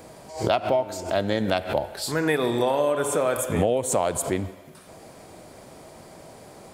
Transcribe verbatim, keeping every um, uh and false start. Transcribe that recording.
That box and then that box. I'm going to need a lot of side spin. More side spin.